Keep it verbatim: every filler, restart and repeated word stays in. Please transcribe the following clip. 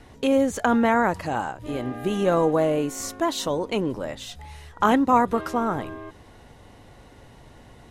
is America in V O A Special English. I'm Barbara Klein.